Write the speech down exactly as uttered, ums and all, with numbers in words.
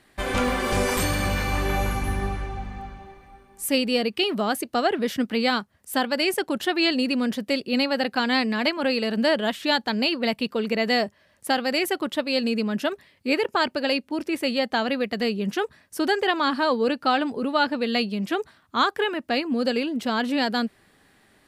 செய்தி அறிக்கை வாசிப்பவர் விஷ்ணுபிரியா. சர்வதேச குற்றவியல் நீதிமன்றத்தில் இணைவதற்கான நடைமுறையிலிருந்து ரஷ்யா தன்னை விலக்கிக் கொள்கிறது. சர்வதேச குற்றவியல் நீதிமன்றம் எதிர்பார்ப்புகளை பூர்த்தி செய்ய தவறிவிட்டது என்றும் சுதந்திரமாக ஒரு காலம் உருவாகவில்லை என்றும் ஆக்கிரமிப்பை முதலில் ஜார்ஜியாதான்